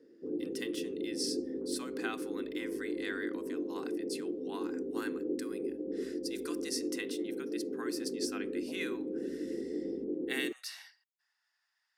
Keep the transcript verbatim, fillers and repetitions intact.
Intention is so powerful in every area of your life. It's your why. Why am I doing it? So you've got this intention, you've got this process, and you're starting to heal. And